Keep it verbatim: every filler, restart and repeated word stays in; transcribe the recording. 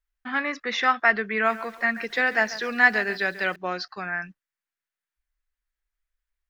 آنها نیز به شاه بد و بیراه گفتند که چرا دستور نداده جاده را باز کنند.